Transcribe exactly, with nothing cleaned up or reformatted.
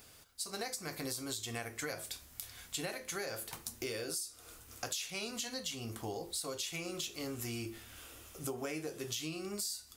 So the next mechanism is genetic drift. Genetic drift is a change in the gene pool, so a change in the, the way that the genes